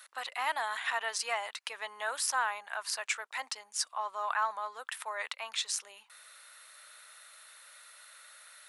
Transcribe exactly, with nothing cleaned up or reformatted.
But Anna had as yet given no sign of such repentance, although Alma looked for it anxiously.